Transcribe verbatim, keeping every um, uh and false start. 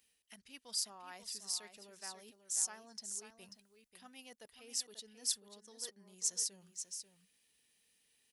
And people saw I through the circular valley, silent and weeping, coming at the pace which in this world the litanies assume.